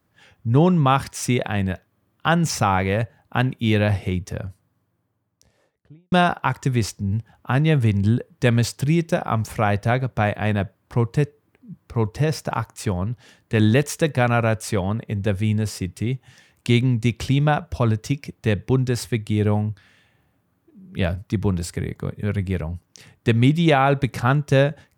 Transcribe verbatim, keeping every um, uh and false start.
Nun macht sie eine Ansage an ihre Hater. Klimaaktivistin Anja Windel demonstrierte am Freitag bei einer Prote- Protestaktion der letzten Generation in der Wiener City gegen die Klimapolitik der Bundesregierung, ja, die Bundesregierung. Der medial bekannte